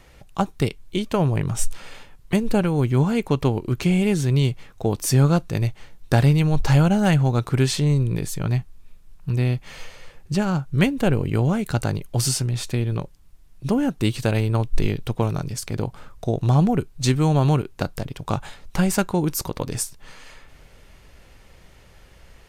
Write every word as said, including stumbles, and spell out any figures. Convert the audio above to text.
あっていいと思います。メンタルを弱いことを受け入れずに、こう強がってね、誰にも頼らない方が苦しいんですよね。で、じゃあメンタルを弱い方におすすめしているの、どうやって生きたらいいのっていうところなんですけど、こう守る、自分を守るだったりとか、対策を打つことです。